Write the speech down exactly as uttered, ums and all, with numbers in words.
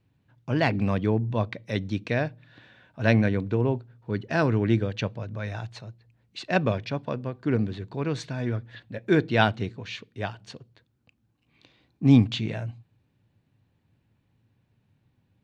A legnagyobbak egyike, a legnagyobb dolog, hogy Euróliga csapatban játszhat. És ebben a csapatban különböző korosztályúak, de öt játékos játszott. Nincs ilyen.